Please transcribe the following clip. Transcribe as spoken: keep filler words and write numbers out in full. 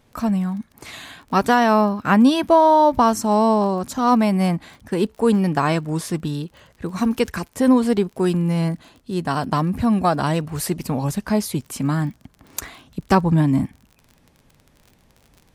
하네요. 맞아요. 안 입어봐서 처음에는 그 입고 있는 나의 모습이, 그리고 함께 같은 옷을 입고 있는 이 나, 남편과 나의 모습이 좀 어색할 수 있지만 입다 보면은